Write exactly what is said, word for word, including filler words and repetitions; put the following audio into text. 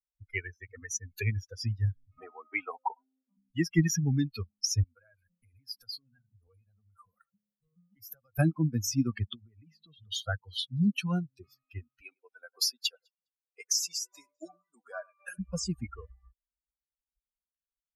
que desde que me senté en esta silla me volví loco. Y es que en ese momento sembrar en esta zona no era lo mejor. Estaba tan convencido que tuve listos los sacos mucho antes que el tiempo de la cosecha. Existe un lugar tan pacífico